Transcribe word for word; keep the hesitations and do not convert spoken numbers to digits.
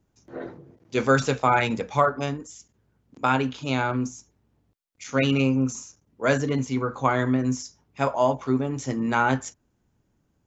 diversifying departments, body cams, trainings, residency requirements have all proven to not